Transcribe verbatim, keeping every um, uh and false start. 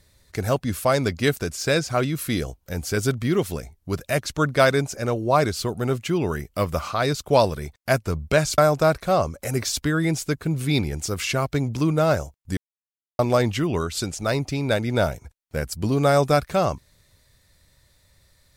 can help you find the gift that says how you feel and says it beautifully, with expert guidance and a wide assortment of jewelry of the highest quality at the best style dot com, and experience the convenience of shopping Blue Nile, the online jeweler since nineteen ninety-nine. That's Blue Nile dot com.